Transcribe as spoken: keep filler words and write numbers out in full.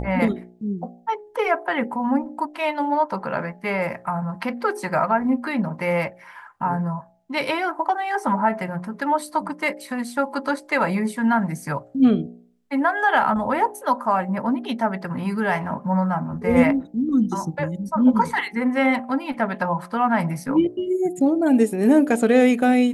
で、うん、うん。お米ってやっぱり小麦粉系のものと比べて、あの、血糖値が上がりにくいので、あの、で、栄養、他の栄養素も入っているのはとても主食て、主食としては優秀なんですよ。うん。で、なんなら、あの、おやつの代わりにおにぎり食べてもいいぐらいのものなので、えー、そうなんであの、え、すね。そのお菓子うん。より全然おにぎり食べた方が太らないんですえよ。ー、そうなんですね。なんかそれは意外